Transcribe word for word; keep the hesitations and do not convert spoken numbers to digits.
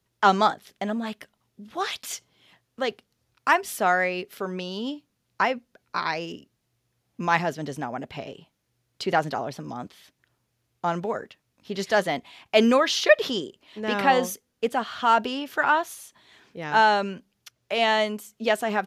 a month. And I'm like, what? Like, I'm sorry, for me, I, I, my husband does not want to pay two thousand dollars a month on board. He just doesn't. And nor should he, no. because it's a hobby for us. Yeah. Um, and yes, I have